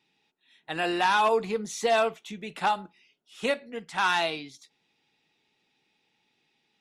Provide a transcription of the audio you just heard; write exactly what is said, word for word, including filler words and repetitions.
and allowed himself to become hypnotized